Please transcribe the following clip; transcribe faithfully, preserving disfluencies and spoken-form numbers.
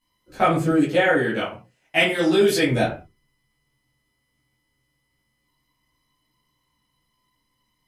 come through the carrier dome, and you're losing them.